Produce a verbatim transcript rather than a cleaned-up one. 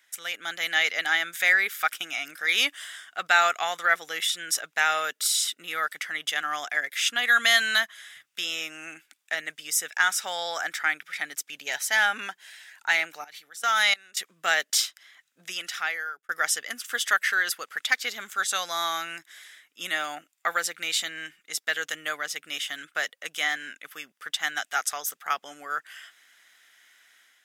It's late Monday night, and I am very fucking angry about all the revelations about New York Attorney General Eric Schneiderman being an abusive asshole and trying to pretend it's B D S M. I am glad he resigned, but the entire progressive infrastructure is what protected him for so long. You know, a resignation is better than no resignation, but again, if we pretend that that solves the problem, we're